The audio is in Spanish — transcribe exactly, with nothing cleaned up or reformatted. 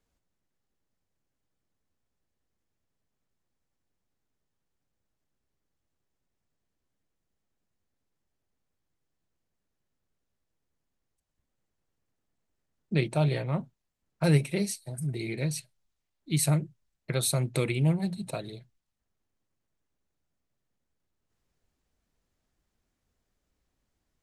De Italia, ¿no? Ah, de Grecia, de Grecia. Y San, pero Santorino no es de Italia.